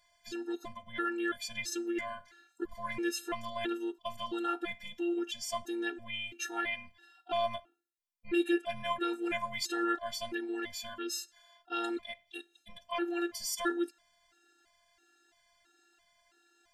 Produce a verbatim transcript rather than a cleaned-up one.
So Brooklyn, but we are in New York City, so we are recording this from the land of the, of the Lenape people, which is something that we try and um, make it a note of whenever we start our, our Sunday morning service. Um, and, and I wanted to start with